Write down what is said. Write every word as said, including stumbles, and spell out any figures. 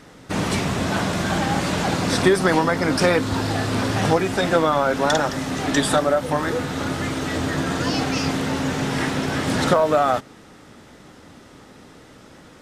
Excuse me, we're making a tape. What do you think of uh, Atlanta? Could you sum it up for me? It's called, uh...